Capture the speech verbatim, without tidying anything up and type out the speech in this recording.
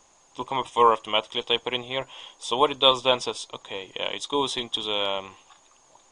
it will come up for automatically type it in here. So what it does then says, okay, yeah, it goes into the um,